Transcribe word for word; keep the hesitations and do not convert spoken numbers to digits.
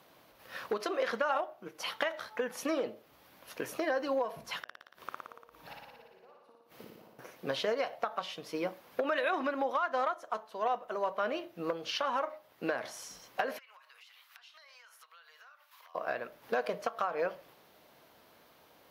وتم إخضاعه للتحقيق ثلاث سنين. في ثلاث سنين هذه هو في التحقيق مشاريع الطاقة الشمسية، ومنعوه من مغادرة التراب الوطني من شهر مارس ألفين وواحد وعشرين. أشنا هي الزبلة اللي دار؟ الله أعلم، لكن التقارير